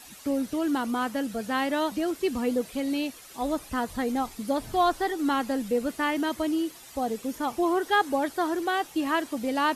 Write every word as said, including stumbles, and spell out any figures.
Toll टोलमा मादल बजाएर देउसी भैलो खेल्ने अवस्था छैन, जसको असर मादल व्यवसायमा पनि परेको छ। पोहोरका वर्षहरूमा तिहारको बेला